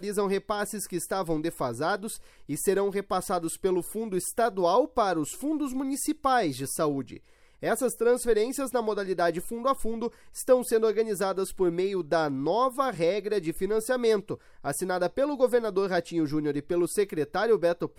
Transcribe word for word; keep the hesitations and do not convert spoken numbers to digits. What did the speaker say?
realizam repasses que estavam defasados e serão repassados pelo Fundo Estadual para os fundos municipais de saúde. Essas transferências na modalidade fundo a fundo estão sendo organizadas por meio da nova regra de financiamento, assinada pelo governador Ratinho Júnior e pelo secretário Beto